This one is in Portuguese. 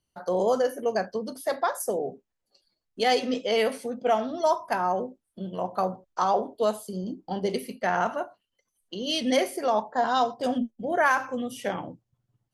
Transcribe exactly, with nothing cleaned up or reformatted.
todo esse lugar, tudo que você passou. E aí eu fui para um local, um local alto assim, onde ele ficava, e nesse local tem um buraco no chão.